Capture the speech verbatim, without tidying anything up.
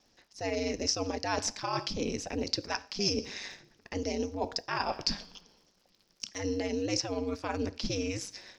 say they saw my dad's car keys and they took that key and then walked out. And then later on we found the keys